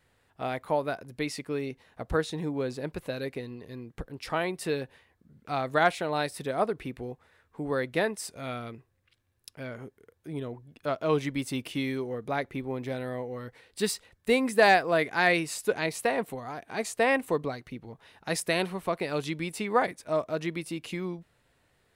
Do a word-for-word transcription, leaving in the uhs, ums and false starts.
Uh, I call that basically a person who was empathetic and, and, and trying to uh, rationalize to the other people who were against, uh, uh, you know, uh, L G B T Q or black people in general, or just things that like I st- I stand for. I, I stand for black people. I stand for fucking L G B T rights, uh, L G B T Q